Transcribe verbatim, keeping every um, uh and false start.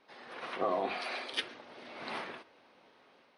Uh-oh.